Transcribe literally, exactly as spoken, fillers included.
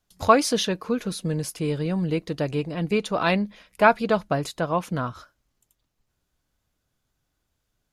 Das preußische Kultusministerium legte dagegen ein Veto ein, gab jedoch bald darauf nach.